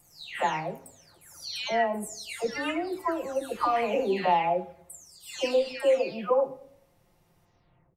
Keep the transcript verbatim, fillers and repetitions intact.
bag. And it's really important with the pollinating bag to make sure that you don't